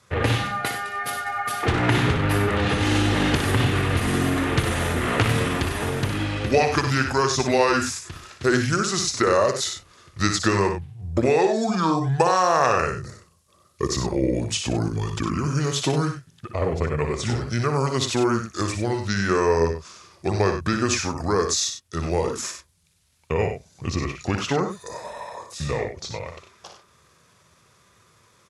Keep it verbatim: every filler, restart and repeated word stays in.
Welcome to the Aggressive Life. Hey, here's a stat that's gonna blow your mind. That's an old story of mine, Terry. You ever hear that story? I don't think I know that story. You, you never heard that story? It was one of the uh, one of my biggest regrets in life. Oh, is it a quick story? No, it's not.